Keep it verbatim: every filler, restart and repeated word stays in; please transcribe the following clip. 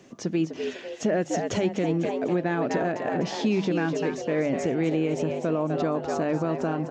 to be to, to taken without a, a huge amount of experience. It really is a full-on job, so well done.